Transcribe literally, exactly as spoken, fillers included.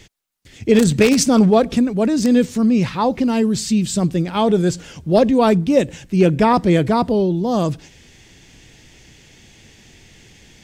It is based on what can, what is in it for me? How can I receive something out of this? What do I get? The agape, agapo love,